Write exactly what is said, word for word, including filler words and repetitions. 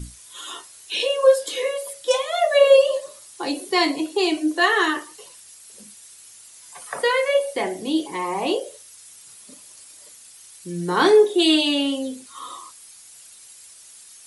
He was too scary. I sent him back. So they sent me a monkey.